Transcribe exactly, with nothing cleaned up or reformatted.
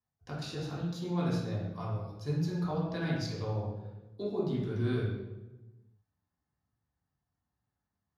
私は最近はですね、あの、全然変わってないんですけど、オーディブル